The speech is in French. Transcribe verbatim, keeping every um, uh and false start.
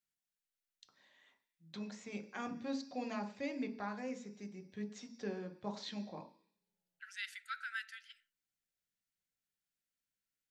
Donc c'est un peu ce qu'on a fait, mais pareil, c'était des petites euh, portions, quoi. Vous avez fait quoi comme atelier?